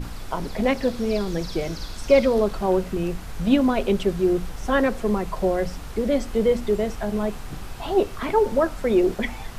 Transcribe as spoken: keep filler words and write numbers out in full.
um, connect with me on LinkedIn, schedule a call with me, view my interview, sign up for my course, do this, do this, do this. I'm like, hey, I don't work for you.